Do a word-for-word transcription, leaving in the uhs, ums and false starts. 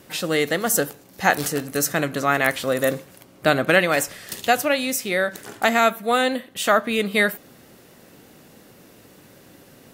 Actually, they must have patented this kind of design, actually, then done it. But anyways, that's what I use here. I have one Sharpie in here